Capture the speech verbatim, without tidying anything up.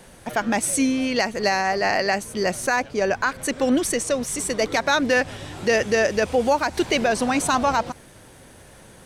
La pharmacie, la, la, la, la, le S A C, il y a le art. T'sais, pour nous, c'est ça aussi, c'est d'être capable de, de, de, de pourvoir à tous tes besoins sans avoir à prendre.